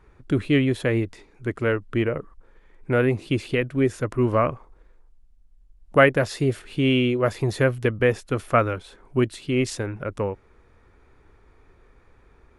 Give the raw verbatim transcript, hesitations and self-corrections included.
to hear you say it, declared Peter, nodding his head with approval, quite as if he was himself the best of fathers, which he isn't at all.